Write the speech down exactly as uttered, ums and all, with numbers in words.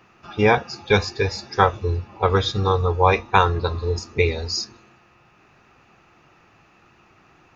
Piat Justice Travel are written on a white band under the spears.